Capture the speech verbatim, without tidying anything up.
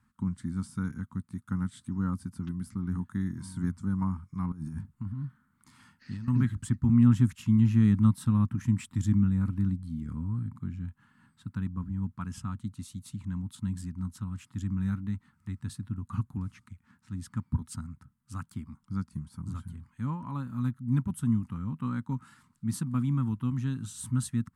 končí zase jako ti kanadští vojáci, co vymysleli hokej s větvema na ledě. Uh-huh. Jenom bych připomněl, že v Číně je jedna celá čtyři miliardy lidí, jo? Jakože se tady bavíme o padesáti tisících nemocných z jedna celá čtyři miliardy. Dejte si to do kalkulačky z hlediska procent. Zatím. Zatím, samozřejmě. Zatím. Jo, ale, ale nepodceňuju to, jo. To jako, my se bavíme o tom, že jsme svědky